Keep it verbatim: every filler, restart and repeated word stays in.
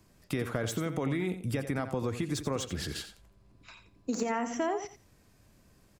Και ευχαριστούμε πολύ για την αποδοχή της πρόσκλησης. Γεια σας.